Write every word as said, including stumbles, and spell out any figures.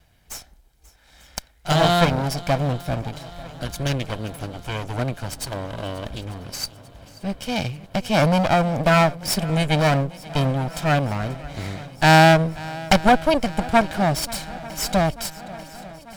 The whole uh, thing, is it government funded? It's mainly government funded. The, the running costs are, are enormous. Okay, okay. I mean, um, now sort of moving on in your timeline. Mm-hmm. Um, at what point did the podcast start